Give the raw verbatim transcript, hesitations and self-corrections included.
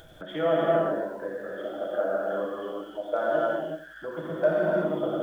Lo que se está haciendo